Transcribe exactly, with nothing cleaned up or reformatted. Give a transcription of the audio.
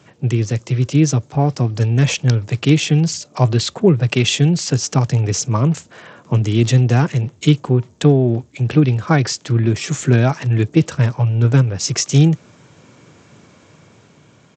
These activities are part of the national vacations of the school vacations starting this month. On the agenda, an eco tour including hikes to Le Choufleur and Le Pétrin on November sixteenth.